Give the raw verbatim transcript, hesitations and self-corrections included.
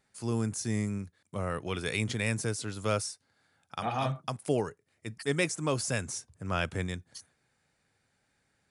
influencing, or what is it, ancient ancestors of us. I'm, uh-huh. I'm, I'm for it. it. It makes the most sense, in my opinion.